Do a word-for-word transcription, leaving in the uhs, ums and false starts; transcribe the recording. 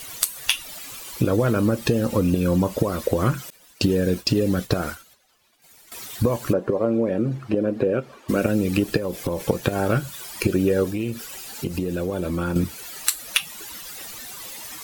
Lawala matin olingo makwakwa, tiere tie matar. Bok la tuaka ngwen, gina dek, marangi gite opoko tara, kirieogi, idie lawala man.